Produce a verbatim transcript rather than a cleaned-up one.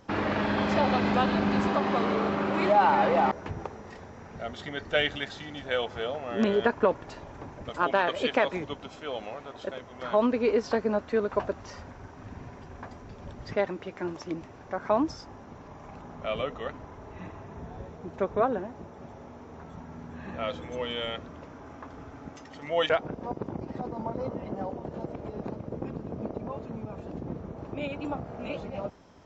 Ja, ja. Ja, misschien met tegenlicht zie je niet heel veel, maar... Nee, dat klopt. Dat ah, komt daar, op zich ik heb wel goed op de film, hoor. Dat is geen probleem. Het handige is dat je natuurlijk op het schermpje kan zien. Dag Hans. Ja, leuk hoor. Toch wel, hè? Ja, dat is een mooie... Dat is een mooie... Ja. Ik ga dan maar even in helpen. Ik ga die motor niet afzetten. Nee, die mag... Nee, nee.